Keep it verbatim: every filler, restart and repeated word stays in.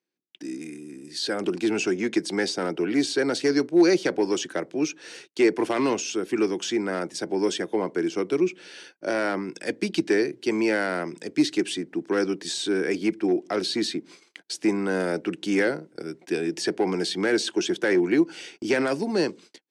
της Ανατολικής Μεσογείου και της Μέσης Ανατολής, ένα σχέδιο που έχει αποδώσει καρπούς και προφανώς φιλοδοξεί να τις αποδώσει ακόμα περισσότερους. Ε, επίκειται και μια επίσκεψη του Προέδρου της Αιγύπτου Αλ-Σίσι στην uh, Τουρκία uh, τις επόμενες ημέρες, στις είκοσι επτά Ιουλίου, για να δούμε